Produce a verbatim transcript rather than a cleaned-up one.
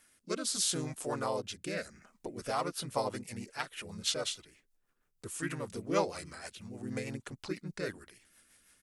Let us assume foreknowledge again, but without its involving any actual necessity. The freedom of the will, I imagine, will remain in complete integrity.